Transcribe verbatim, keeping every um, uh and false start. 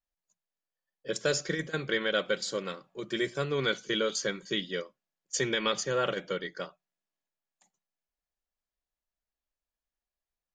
Está escrita en primera persona, utilizando un estilo sencillo, sin demasiada retórica.